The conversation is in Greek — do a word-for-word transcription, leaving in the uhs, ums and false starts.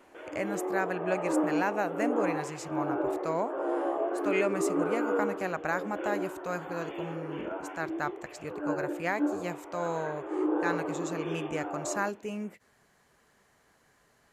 Ένας travel blogger στην Ελλάδα δεν μπορεί να ζήσει μόνο από αυτό. Στο λέω με σιγουριά, εγώ κάνω και άλλα πράγματα, γι' αυτό έχω και το δικό μου startup ταξιδιωτικό γραφιάκι, γι' αυτό κάνω και social media consulting.